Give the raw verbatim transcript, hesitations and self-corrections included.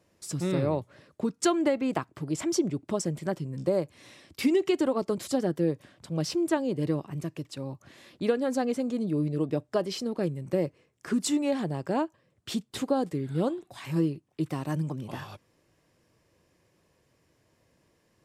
있었어요. 음. 고점 대비 낙폭이 삼십육 퍼센트나 됐는데 뒤늦게 들어갔던 투자자들 정말 심장이 내려앉았겠죠. 이런 현상이 생기는 요인으로 몇 가지 신호가 있는데 그중에 하나가 비투가 늘면 과열이다라는 겁니다. 아.